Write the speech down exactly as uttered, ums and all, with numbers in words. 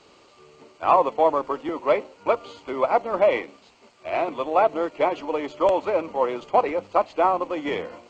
Now the former Purdue great flips to Abner Haynes, and little Abner casually strolls in for his twentieth touchdown of the year.